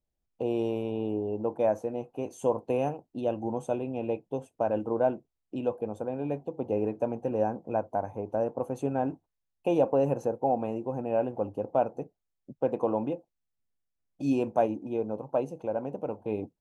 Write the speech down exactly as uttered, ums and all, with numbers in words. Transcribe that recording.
eh, lo que hacen es que sortean y algunos salen electos para el rural y los que no salen electos pues ya directamente le dan la tarjeta de profesional que ya puede ejercer como médico general en cualquier parte pues, de Colombia y en, paí- y en otros países claramente, pero que